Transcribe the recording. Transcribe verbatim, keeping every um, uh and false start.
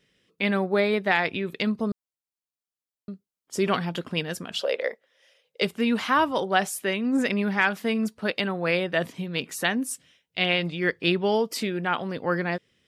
in a way that you've implemented so you don't have to clean as much later. If you have less things and you have things put in a way that they make sense and you're able to not only organize